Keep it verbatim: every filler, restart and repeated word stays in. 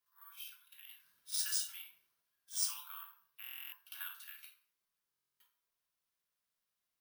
sugarcane, sesame, sorghum, and Caltech.